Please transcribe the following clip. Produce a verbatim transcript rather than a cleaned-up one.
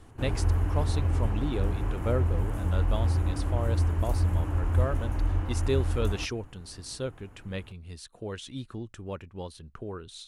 Next, crossing from Leo into Virgo and advancing as far as the bosom of her garment, he still further shortens his circuit, making his course equal to what it was in Taurus.